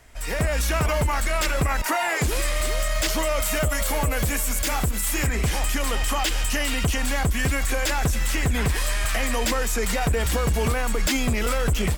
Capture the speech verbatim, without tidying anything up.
Headshot, oh my God, am I crazy? Drugs every corner, this is Gotham City. Killer crop, came to kidnap you to cut out your kidney. Ain't no mercy, got that purple Lamborghini lurking.